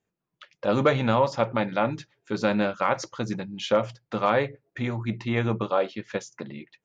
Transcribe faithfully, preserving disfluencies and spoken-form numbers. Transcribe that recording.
Darüber hinaus hat mein Land für seine Ratspräsidentschaft drei prioritäre Bereiche festgelegt.